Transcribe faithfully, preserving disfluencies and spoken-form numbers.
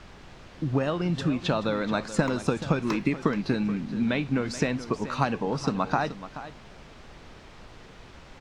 well into each other and like sounded so totally different and made no sense but were kind of awesome. Like I